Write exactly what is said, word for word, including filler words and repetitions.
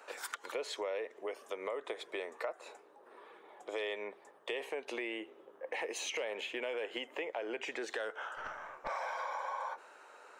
this way with the motors being cut, then definitely it's strange. You know the heat thing? I literally just go